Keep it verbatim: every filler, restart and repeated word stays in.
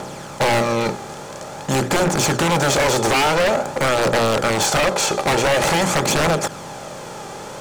Um, je kunt, ze kunnen dus als het ware uh, uh, uh, straks, als jij geen vaccin hebt